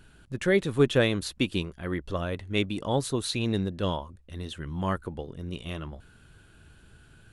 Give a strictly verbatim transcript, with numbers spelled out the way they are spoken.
"The trait of which I am speaking," I replied, "may be also seen in the dog, and is remarkable in the animal."